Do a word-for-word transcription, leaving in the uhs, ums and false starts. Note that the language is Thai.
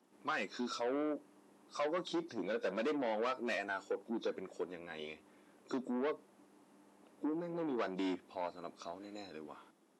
ไม่คือเขาเขาก็คิดถึงแต่ไม่ได้มองว่าในอนาคตกูจะเป็นคนยังไงคือกูว่ากูแม่งไม่มีวันดีพอสำหรับเขาแน่ๆเลยว่ะ